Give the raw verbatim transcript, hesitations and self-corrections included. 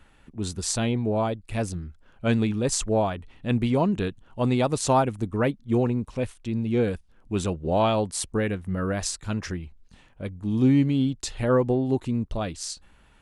It was the same wide chasm, only less wide, and beyond it, on the other side of the great yawning cleft in the earth, was a wild spread of morass country, a gloomy, terrible-looking place.